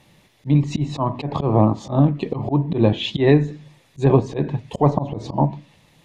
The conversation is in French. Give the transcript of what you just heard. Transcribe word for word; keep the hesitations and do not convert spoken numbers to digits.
mille six cent quatre-vingt-cinq route de la Chiéze, zéro sept, trois cent soixante